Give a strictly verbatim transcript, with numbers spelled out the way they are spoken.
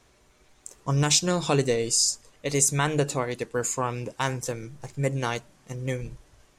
On national holidays, it is mandatory to perform the anthem at midnight and noon.